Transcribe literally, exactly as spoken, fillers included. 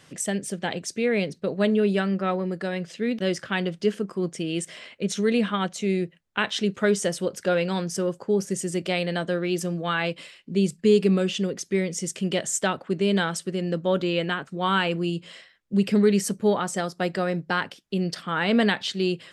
sense of that experience. But when you're younger, when we're going through those kind of difficulties, it's really hard to actually process what's going on. So of course, this is again another reason why these big emotional experiences can get stuck within us, within the body. And that's why we we can really support ourselves by going back in time and actually